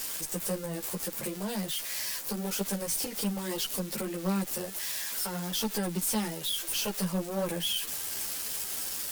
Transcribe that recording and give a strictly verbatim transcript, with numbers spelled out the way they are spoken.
з дитиною, яку ти приймаєш, тому що ти настільки маєш контролювати, що ти обіцяєш, що ти говориш.